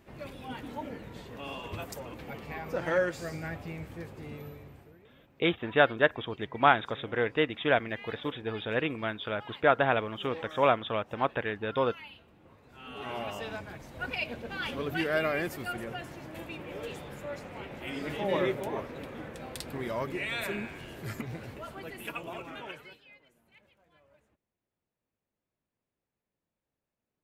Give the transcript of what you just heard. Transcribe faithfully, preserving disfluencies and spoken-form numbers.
It's a hearse from nineteen fifty. Eesti on seadnud jätkusuutliku majanduskasvu prioriteediks ülemineku ressursitõhusale ringmajandusele, kus peatähelepanu suunatakse olemasolevate materjalide ja toodet. Well, if you add our answers together. eighty-four. Can we all get some?